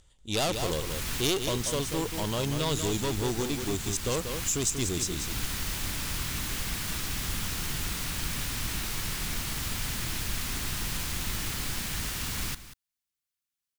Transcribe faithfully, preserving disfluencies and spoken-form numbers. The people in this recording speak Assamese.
ইয়াৰ ফলত এই অঞ্চলটোৰ অনন্য জৈৱ ভৌগোলিক বৈশিষ্ট্যৰ সৃষ্টি হৈছিল।